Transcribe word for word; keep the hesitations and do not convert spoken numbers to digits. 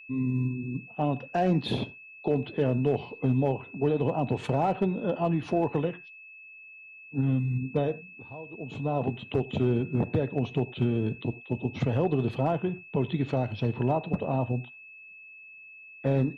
Um, aan het eind komt er nog een, worden er nog een aantal vragen uh, aan u voorgelegd. Um, wij houden ons vanavond tot, uh, we beperken ons tot, uh, tot, tot, tot verhelderende vragen. Politieke vragen zijn voor later op de avond. En